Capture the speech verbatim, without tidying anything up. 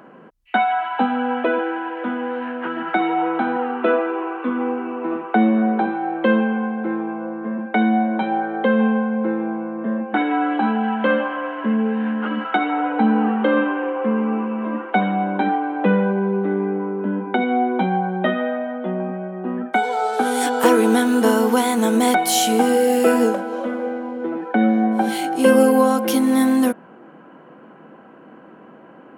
You were walking in the